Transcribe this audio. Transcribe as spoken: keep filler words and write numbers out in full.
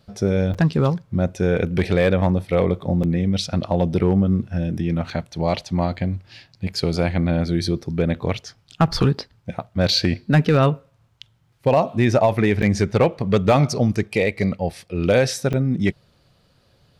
Met, uh, Dankjewel. Met uh, het begeleiden van de vrouwelijke ondernemers en alle dromen uh, die je nog hebt waar te maken. Ik zou zeggen, uh, sowieso tot binnenkort. Absoluut. Ja, merci. Dankjewel. Voilà, deze aflevering zit erop. Bedankt om te kijken of luisteren. Je